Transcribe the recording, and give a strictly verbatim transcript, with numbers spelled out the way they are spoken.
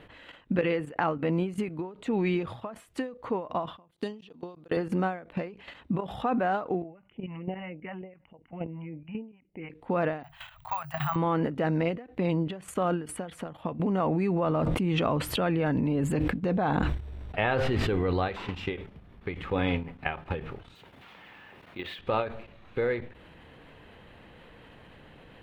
برز البنیزی گوتوی خواست که آخافتن جبو برز مرپی بخوابه و وکینونه گل پاپوا نیوگینی پیکوره که ده همان دمیده پنجه سال سر سرخوابون وی ولاتیج استرالیا نیزک دبه. Ours is a relationship between our peoples. You spoke very